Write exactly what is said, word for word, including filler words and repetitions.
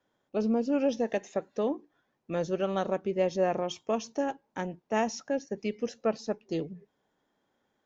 Les mesures d'aquest factor mesuren la rapidesa de resposta en tasques de tipus perceptiu.